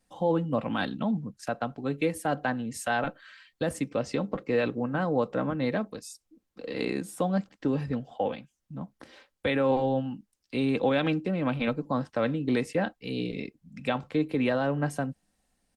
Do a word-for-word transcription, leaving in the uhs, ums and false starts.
joven normal, ¿no? O sea, tampoco hay que satanizar la situación porque de alguna u otra manera, pues, eh, son actitudes de un joven, ¿no? Pero eh, obviamente me imagino que cuando estaba en la iglesia, eh, digamos que quería dar una santidad